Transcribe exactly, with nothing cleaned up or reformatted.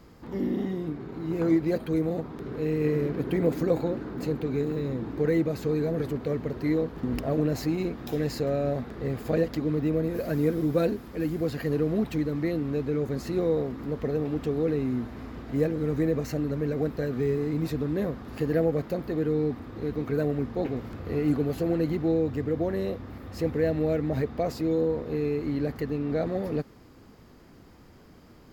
Y, y hoy día estuvimos, eh, estuvimos flojos, siento que por ahí pasó, digamos, el resultado del partido. Aún así, con esas eh, fallas que cometimos a nivel, a nivel grupal, el equipo se generó mucho y también desde lo ofensivo nos perdemos muchos goles y, y algo que nos viene pasando también la cuenta desde inicio de torneo. Generamos bastante, pero eh, concretamos muy poco. Eh, y como somos un equipo que propone, siempre vamos a dar más espacio eh, y las que tengamos... Las